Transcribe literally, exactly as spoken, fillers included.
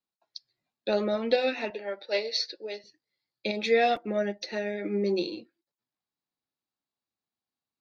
Belmondo had been replaced with Andrea Montermini.